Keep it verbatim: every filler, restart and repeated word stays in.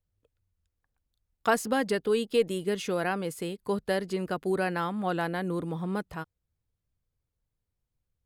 قصبہ جتوئی کے دیگر شعراء میں سے کہتر جن کا پورا نام مولانا نور محمد تھا ۔